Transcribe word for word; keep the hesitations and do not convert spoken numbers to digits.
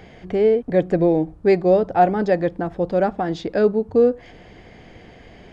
tê girtibû. Wê got armanca girtina fotoğrafan jî ew bû ku